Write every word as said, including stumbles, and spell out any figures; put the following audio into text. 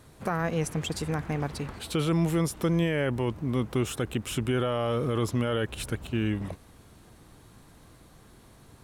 Tak, jestem przeciwna jak najbardziej. Szczerze mówiąc to nie, bo no, to już takie przybiera rozmiary jakiś takiej